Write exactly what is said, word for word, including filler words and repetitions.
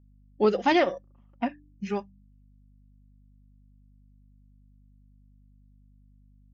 我我发现，哎，你说。